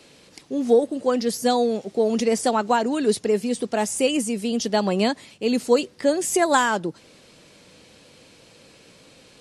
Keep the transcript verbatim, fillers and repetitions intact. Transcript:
Um voo com condição, com direção a Guarulhos, previsto para seis e vinte da manhã, ele foi cancelado.